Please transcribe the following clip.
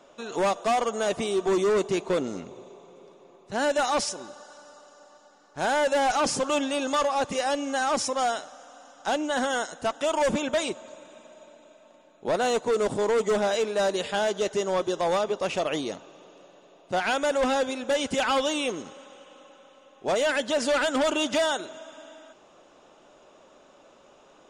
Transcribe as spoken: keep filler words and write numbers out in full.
وقرن في بيوتكن. هذا أصل هذا أصل للمرأة، أن أصل أنها تقر في البيت ولا يكون خروجها إلا لحاجة وبضوابط شرعية، فعملها بالبيت عظيم ويعجز عنه الرجال.